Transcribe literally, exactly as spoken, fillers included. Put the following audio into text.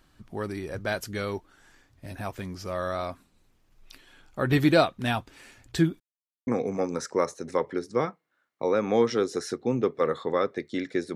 where the at-bats go and how things are uh, are divvied up. Now, to... Ну, умовно скласти два плюс два, але може за секунду порахувати кількість